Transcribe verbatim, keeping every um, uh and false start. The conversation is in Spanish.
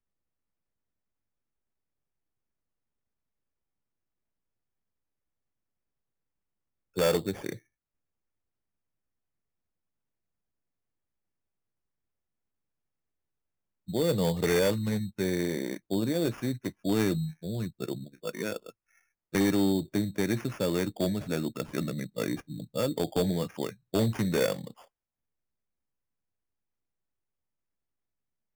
Claro que sí. Bueno, realmente podría decir que fue muy, pero muy variada. Pero ¿te interesa saber cómo es la educación de mi país como tal o cómo me fue? Un fin de ambas.